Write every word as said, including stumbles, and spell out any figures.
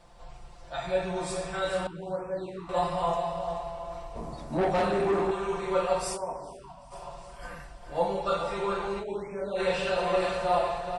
أحمده سبحانه هو الملك القهار مقلب القلوب والأبصار ومقدر الأمور كما يشاء ويختار